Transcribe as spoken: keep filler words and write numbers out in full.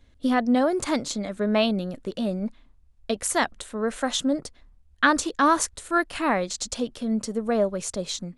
He had no intention of remaining at the inn, except for refreshment, and he asked for a carriage to take him to the railway station.